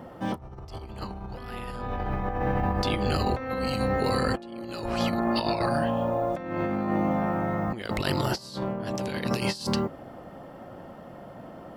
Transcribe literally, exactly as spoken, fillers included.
Do you know who I am? Do you know who you were? Do you know who you are? We are blameless, at the very least.